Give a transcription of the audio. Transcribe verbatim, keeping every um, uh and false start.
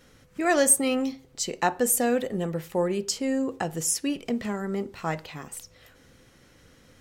You are listening to episode number forty-two of the Sweet Empowerment Podcast.